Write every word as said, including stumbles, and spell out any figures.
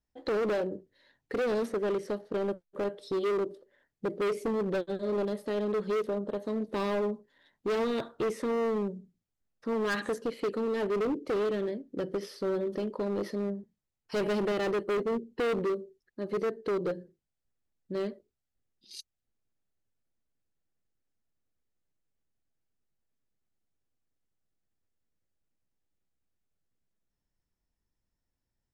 toda, crianças ali sofrendo com aquilo, depois se mudando, né? Saíram do Rio, foram para São Paulo. E, é uma, e são, são marcas que ficam na vida inteira, né? Da pessoa, não tem como isso não reverberar depois em tudo, na vida toda, né?